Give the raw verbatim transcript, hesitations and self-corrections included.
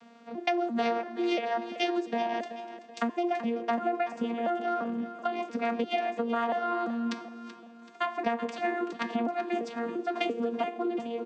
It was bad, yeah, it was bad. I think I knew I would rest in it alone. But it's around the years of my own. I forgot the term, I can't remember the term. Somebody flew back when the